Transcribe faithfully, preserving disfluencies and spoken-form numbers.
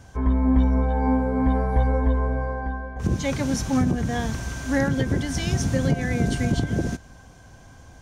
Jacob was born with a rare liver disease, biliary atresia.